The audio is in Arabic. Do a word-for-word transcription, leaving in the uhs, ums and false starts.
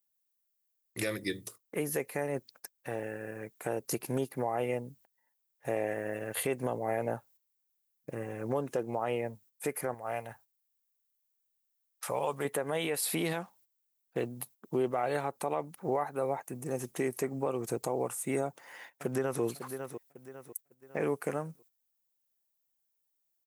جامد جدا. إذا كانت آه كتكنيك معين، آه خدمة معينة، آه منتج معين، فكرة معينة، فهو بيتميز فيها ويبقى عليها الطلب، وواحدة واحدة الدنيا تبتدي تكبر وتتطور فيها، فالدنيا توصل. حلو الكلام.